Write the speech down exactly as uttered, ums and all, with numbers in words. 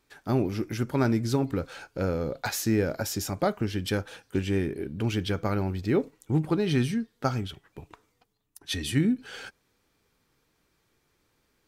Hein, je, je vais prendre un exemple euh, assez, assez sympa que j'ai déjà, que j'ai, dont j'ai déjà parlé en vidéo. Vous prenez Jésus, par exemple. Bon. Jésus...